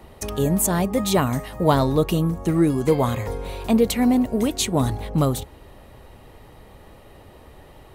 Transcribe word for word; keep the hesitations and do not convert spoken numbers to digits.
inside the jar while looking through the water and determine which one most